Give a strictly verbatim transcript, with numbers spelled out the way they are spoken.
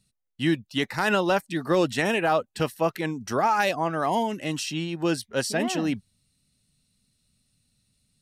you you kind of left your girl Janet out to fucking dry on her own, and she was essentially. Yeah.